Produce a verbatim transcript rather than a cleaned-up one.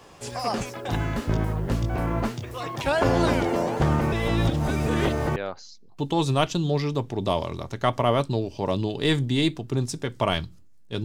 Ясно. По този начин можеш да продаваш. Да. Така правят много хора. Но Еф Би Ей по принцип е прайм.